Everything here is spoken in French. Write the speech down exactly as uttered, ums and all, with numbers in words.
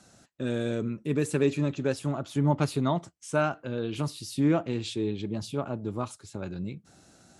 Euh, et ben, ça va être une incubation absolument passionnante. Ça, euh, j'en suis sûr. Et j'ai, j'ai bien sûr hâte de voir ce que ça va donner.